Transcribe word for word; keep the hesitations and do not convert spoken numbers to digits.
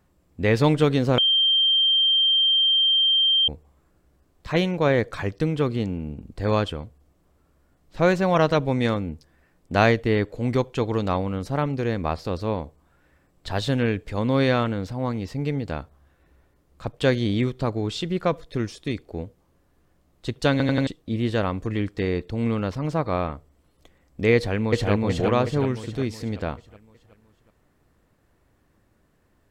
내성적인 사람, 타인과의 갈등적인 대화죠. 사회생활하다 보면 나에 대해 공격적으로 나오는 사람들에 맞서서 자신을 변호해야 하는 상황이 생깁니다. 갑자기 이웃하고 시비가 붙을 수도 있고, 직장에 일이 잘 안 풀릴 때 동료나 상사가 내 잘못이라고 몰아세울 수도 있습니다.